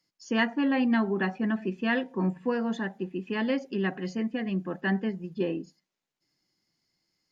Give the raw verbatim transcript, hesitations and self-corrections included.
Se hace la inauguración oficial con fuegos artificiales y la presencia de importantes D Js.